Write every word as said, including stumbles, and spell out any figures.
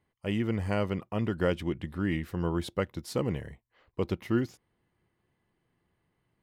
I even have an undergraduate degree from a respected seminary. But the truth